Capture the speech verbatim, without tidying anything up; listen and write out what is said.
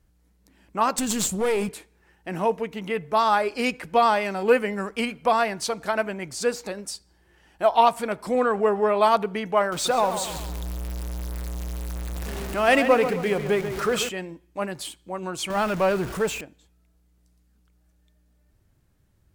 Not to just wait and hope we can get by, eke by in a living or eke by in some kind of an existence, off in a corner where we're allowed to be by ourselves. You know, anybody can be a big Christian when it's when we're surrounded by other Christians.